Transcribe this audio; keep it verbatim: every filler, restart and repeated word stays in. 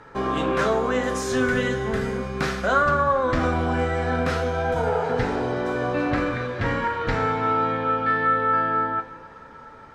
You know it's written on the wind.